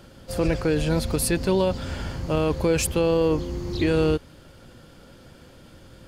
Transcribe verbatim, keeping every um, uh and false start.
Сво некое женско сетило, кое што